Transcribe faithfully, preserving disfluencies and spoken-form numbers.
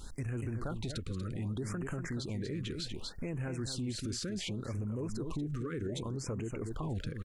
It has been practiced upon in different countries and ages, and has received the sanction of the most approved writers on the subject of politics.